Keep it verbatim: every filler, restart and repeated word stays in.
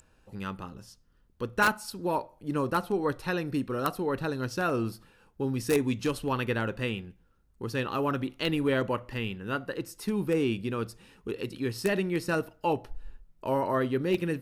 Buckingham Palace. But that's what, you know, that's what we're telling people, or that's what we're telling ourselves when we say we just want to get out of pain. We're saying, I want to be anywhere but pain. And that it's too vague, you know, it's it, you're setting yourself up, or, or you're making it